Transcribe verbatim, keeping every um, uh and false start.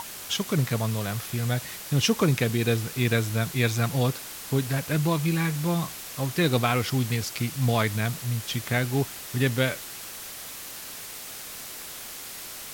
sokkal inkább a Nolan filmek, én sokkal inkább érez, érezdem, érzem ott, hogy de hát ebben a világban, ahol tényleg a város úgy néz ki majdnem, mint Chicago, hogy ebbe